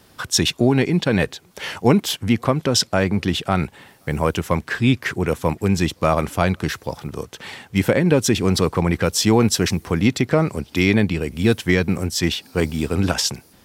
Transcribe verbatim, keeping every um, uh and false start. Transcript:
sich ohne Internet? Und wie kommt das eigentlich an, wenn heute vom Krieg oder vom unsichtbaren Feind gesprochen wird? Wie verändert sich unsere Kommunikation zwischen Politikern und denen, die regiert werden und sich regieren lassen?